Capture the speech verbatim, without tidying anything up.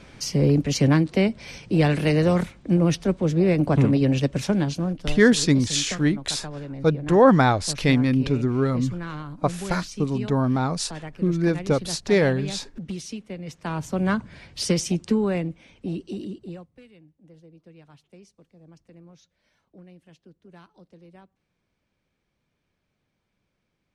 Es impresionante, y alrededor nuestro pues viven cuatro hmm. millones de personas, ¿no? Entonces, piercing shrieks, a dormouse came into the room, una, a fat little dormouse who lived upstairs. Visiten esta zona, se sitúen y, y, y operen desde Vitoria-Gasteiz, porque además tenemos una infraestructura hotelera.